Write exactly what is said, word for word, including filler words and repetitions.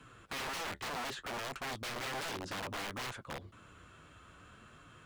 The American Ice Cream Out was by no means autobiographical.